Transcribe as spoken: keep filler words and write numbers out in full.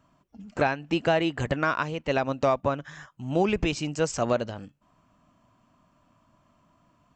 क्रांतिकारी घटना आहे त्याला म्हणतो आपण मूल पेशींचं संवर्धन.